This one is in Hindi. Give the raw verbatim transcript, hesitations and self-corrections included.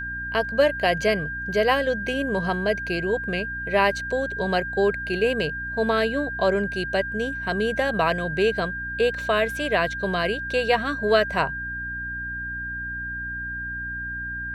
अकबर का जन्म जलालुद्दीन मुहम्मद के रूप में राजपूत उमरकोट किले में हुमायूँ और उनकी पत्नी हमीदा बानो बेगम, एक फ़ारसी राजकुमारी, के यहाँ हुआ था।